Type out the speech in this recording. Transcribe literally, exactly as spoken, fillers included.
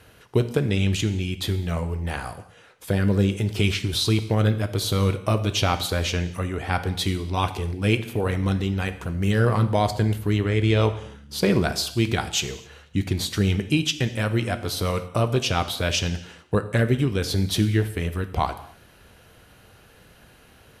with the names you need to know now. Family, in case you sleep on an episode of The Chop Session or you happen to lock in late for a Monday night premiere on Boston Free Radio, say less, we got you. You can stream each and every episode of The Chop Session wherever you listen to your favorite pod.